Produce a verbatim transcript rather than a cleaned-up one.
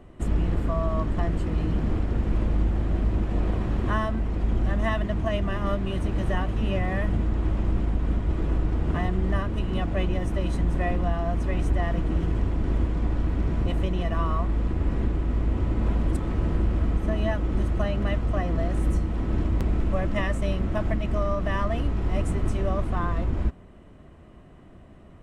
It's beautiful country. Um, I'm having to play my own music because out here I am not picking up radio stations very well. It's very staticky, if any at all. So yeah, just playing my playlist. We're passing Pumpernickel Valley, exit two oh five.